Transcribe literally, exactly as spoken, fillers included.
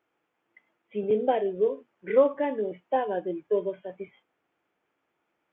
Sin embargo, Roca no estaba del todo satisfecho.